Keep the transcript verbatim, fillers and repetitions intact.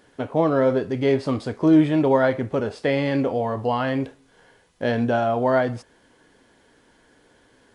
a corner of it that gave some seclusion to where I could put a stand or a blind, and uh, where I'd